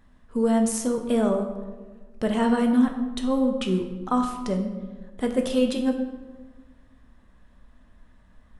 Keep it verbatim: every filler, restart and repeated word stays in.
who am so ill. But have I not told you often that the caging of